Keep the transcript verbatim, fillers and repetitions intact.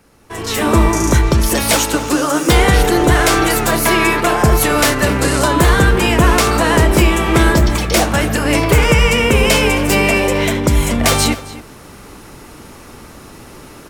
За все, что было между нами, спасибо. Все это было нам необходимо. Я пойду, и ты иди.